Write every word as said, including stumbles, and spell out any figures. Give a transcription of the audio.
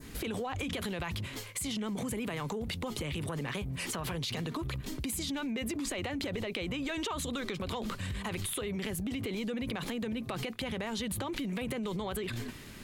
Phil Roy et Catherine Levac. Si je nomme Rosalie Vaillancourt puis pas Pierre-Yves Roy Desmarais, ça va faire une chicane de couple. Puis si je nomme Mehdi Boussaïdan puis Abed Al-Qaïdé, il y a une chance sur deux que je me trompe. Avec tout ça, il me reste Billy Tellier, Dominique Martin, Dominique Paquette, Pierre Hébert, J'ai du temps puis une vingtaine d'autres noms à dire.